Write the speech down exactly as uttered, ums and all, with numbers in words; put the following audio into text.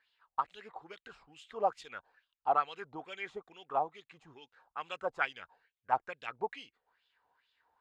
আপনাকে খুব একটা সুস্থ লাগছে না। আর আমাদের দোকানে এসে কোনো গ্রাহকের কিছু হোক, আমরা তা চাই না। ডাক্তার ডাকবো কি?